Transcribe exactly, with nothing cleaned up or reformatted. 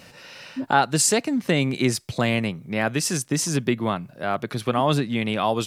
Uh, the second thing is planning. Now, this is this is a big one uh, because when I was at uni, I was